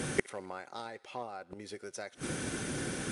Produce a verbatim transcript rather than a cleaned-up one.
from my iPod music that's actually